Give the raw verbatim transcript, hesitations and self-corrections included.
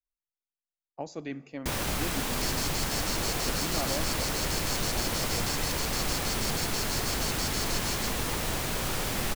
Außerdem käme bei